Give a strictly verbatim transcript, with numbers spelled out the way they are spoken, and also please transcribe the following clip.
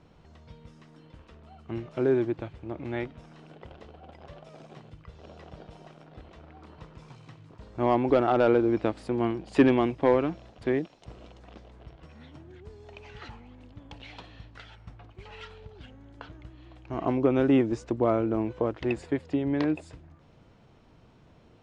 and a little bit of nutmeg. Now I'm going to add a little bit of cinnamon, cinnamon powder to it. Now I'm going to leave this to boil down for at least fifteen minutes.